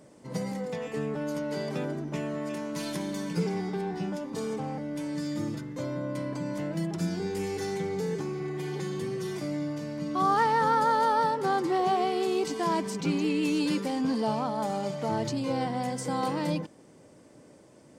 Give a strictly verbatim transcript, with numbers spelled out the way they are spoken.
Deep in love, but yes, I